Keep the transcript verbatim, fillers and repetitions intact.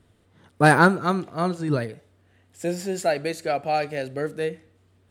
Like, I'm I'm honestly, like, since it's, like, basically our podcast birthday,